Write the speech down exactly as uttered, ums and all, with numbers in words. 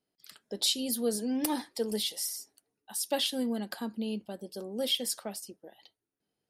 The cheese was mwah, delicious, especially when accompanied by the delicious crusty bread.